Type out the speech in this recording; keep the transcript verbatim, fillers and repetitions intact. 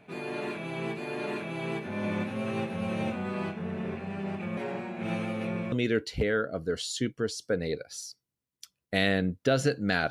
Millimeter tear of their supraspinatus. And does it matter?